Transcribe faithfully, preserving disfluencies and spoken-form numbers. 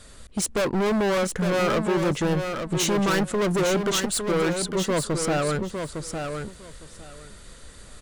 He spoke no more to her of religion, and she, mindful of the old bishop's words, was also silent.